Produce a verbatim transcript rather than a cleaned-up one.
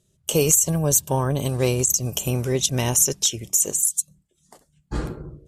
Kaysen was born and raised in Cambridge, Massachusetts.